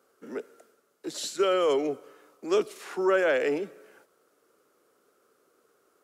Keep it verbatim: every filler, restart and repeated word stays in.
So let's pray